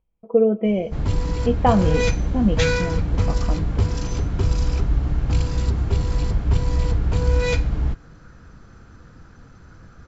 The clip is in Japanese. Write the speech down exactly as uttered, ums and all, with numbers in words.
黒で、伊丹、伊丹なんとか監督。